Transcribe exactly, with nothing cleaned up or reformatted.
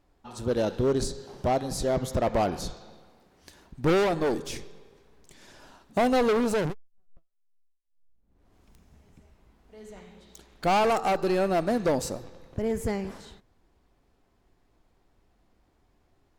Os vereadores para iniciarmos os trabalhos. Boa noite. Ana Luísa. Presente. Carla Adriana Mendonça. Presente.